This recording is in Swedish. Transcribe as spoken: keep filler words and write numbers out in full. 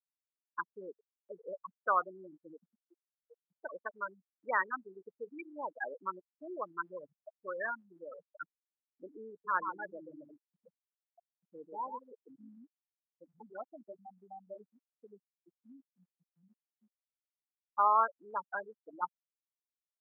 att, att staden egentligen är så att man gärna blir lite förvirrad där. Man är på man gör det, på ön man gör det. Men i Palma där det är så där är det. Jag tänkte att man blir ändå lite. Ja, lappar lite lapp.